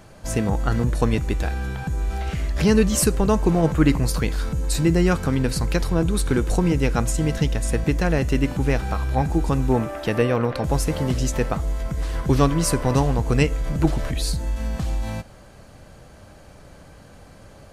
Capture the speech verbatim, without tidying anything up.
forcément un nombre premier de pétales. Rien ne dit cependant comment on peut les construire. Ce n'est d'ailleurs qu'en mille neuf cent quatre-vingt-douze que le premier diagramme symétrique à sept pétales a été découvert par Branko-Grönbohm, qui a d'ailleurs longtemps pensé qu'il n'existait pas. Aujourd'hui cependant on en connaît beaucoup plus.